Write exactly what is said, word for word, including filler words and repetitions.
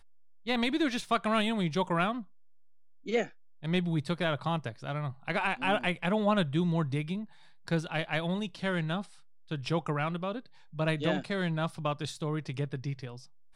Yeah, maybe they were just fucking around. You know when you joke around? Yeah. And maybe we took it out of context. I don't know. I I I, I, I don't want to do more digging because I, I only care enough to joke around about it, but I yeah. don't care enough about this story to get the details.